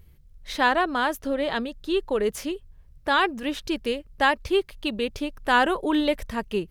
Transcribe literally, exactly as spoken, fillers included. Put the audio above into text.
সারা মাস ধরে আমি কী করেছি, তাঁর দৃষ্টিতে তা ঠিক কি বেঠিক তারও উল্লেখ থাকে।